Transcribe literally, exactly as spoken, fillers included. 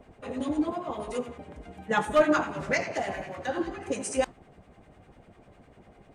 En un nuevo audio, la forma correcta de reportar una emergencia